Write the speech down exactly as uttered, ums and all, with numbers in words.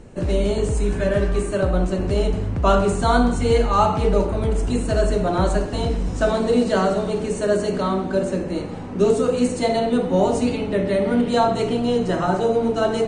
Seafarer किस तरह बन सकते हैं, पाकिस्तान से आप ये डॉक्यूमेंट्स किस तरह से बना सकते हैं, समुद्री जहाजों में किस तरह से काम कर सकते हैं। दोस्तों इस चैनल में बहुत सी एंटरटेनमेंट भी आप देखेंगे जहाजों के मुतालिक,